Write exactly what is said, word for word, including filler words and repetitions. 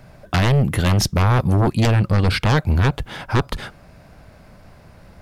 eingrenzbar, wo ihr dann eure Stärken habt, habt